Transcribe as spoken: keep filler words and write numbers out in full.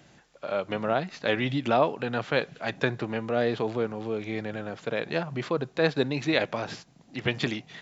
uh, memorised. I read it loud, then after that I tend to memorise over and over again, and then after that, yeah, before the test the next day I passed eventually.